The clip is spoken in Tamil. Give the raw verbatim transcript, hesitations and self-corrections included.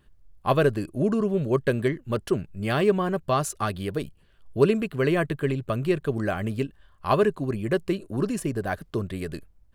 அவரது ஊடுருவும் ஓட்டங்கள் மற்றும் நியாயமான பாஸ் ஆகியவை ஒலிம்பிக் விளையாட்டுகளில் பங்கேற்கவுள்ள அணியில் அவருக்கு ஒரு இடத்தை உறுதி செய்ததாகத் தோன்றியது.